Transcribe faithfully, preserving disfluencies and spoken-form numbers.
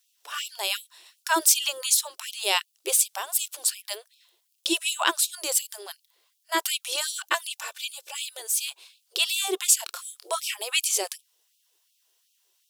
फाहामनायाव काउन्सिलिंनि समफारिया बेसेबां जाफुंसारदों? गिबियाव आं सन्देह जादोंमोन, नाथाय बियो आंनि फाफ्लिनिफ्राय मोनसे गिलिर बेसादखौ बोखारनाय बायदि जादों।